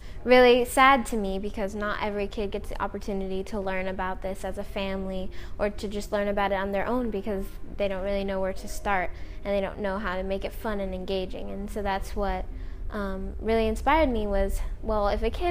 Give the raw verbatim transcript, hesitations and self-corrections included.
Really sad to me, because not every kid gets the opportunity to learn about this as a family, or to just learn about it on their own, because they don't really know where to start and they don't know how to make it fun and engaging. And so that's what um, really inspired me was, well, if a kid